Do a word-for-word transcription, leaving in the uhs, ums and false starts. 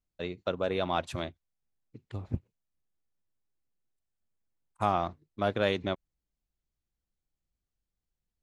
फरवरी या मार्च में। तो हाँ, बकरा ईद में।